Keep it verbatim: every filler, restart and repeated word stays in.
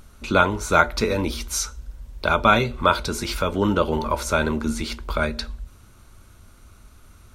Lang sagte er nichts. Dabei machte sich Verwunderung auf seinem Gesicht breit.